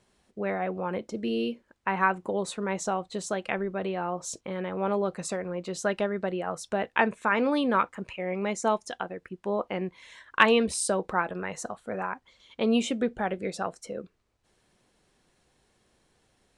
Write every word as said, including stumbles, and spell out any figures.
where I want it to be. I have goals for myself just like everybody else, and I want to look a certain way just like everybody else, but I'm finally not comparing myself to other people, and I am so proud of myself for that. And you should be proud of yourself too.